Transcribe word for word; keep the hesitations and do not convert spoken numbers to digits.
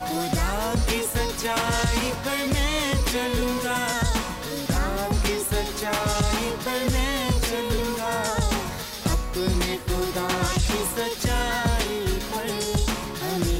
खुदा की सच्चाई पर मैं चलूंगा, खुदा की सच्चाई पर मैं चलूंगा, अपने खुदा की सच्चाई पर हमें